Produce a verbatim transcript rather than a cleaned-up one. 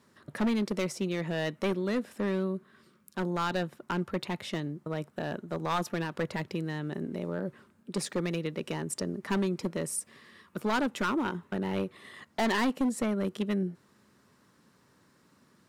coming into their seniorhood, they live through a lot of unprotection, like the, the laws were not protecting them and they were discriminated against, and coming to this with a lot of trauma. And I, and I can say, like, even